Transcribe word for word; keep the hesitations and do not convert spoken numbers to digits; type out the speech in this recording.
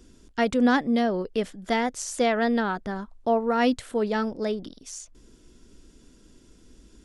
I do not know if that's serenata or right for young ladies.